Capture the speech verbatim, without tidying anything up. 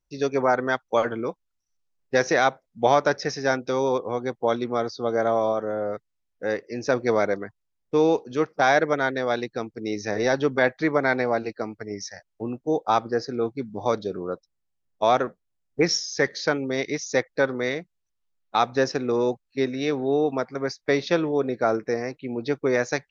चीजों के बारे में आप पढ़ लो। जैसे आप बहुत अच्छे से जानते हो होगे पॉलीमर्स वगैरह और अ, इन सब के बारे में। तो जो टायर बनाने वाली कंपनीज है या जो बैटरी बनाने वाली कंपनीज है, उनको आप जैसे लोगों की बहुत जरूरत है। और इस सेक्शन में, इस सेक्टर में आप जैसे लोगों के लिए वो मतलब स्पेशल वो निकालते हैं कि मुझे कोई ऐसा